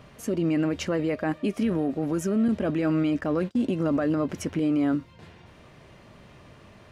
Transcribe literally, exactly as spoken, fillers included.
современного человека и тревогу, вызванную проблемами экологии и глобального потепления.